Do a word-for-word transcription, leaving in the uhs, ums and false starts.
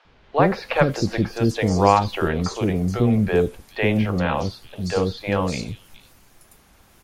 Lex kept its existing roster including Boom Bip, Danger Mouse, and Docione.